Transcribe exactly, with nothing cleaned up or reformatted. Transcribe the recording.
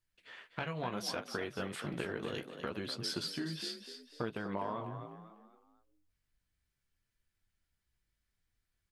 I don't want to separate them from their, like, brothers and sisters, or their mom.